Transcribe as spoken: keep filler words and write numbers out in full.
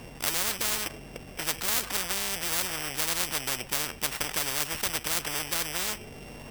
And the other time, if the clock will be the one that is generated by the person, can the processor, the clock read that way?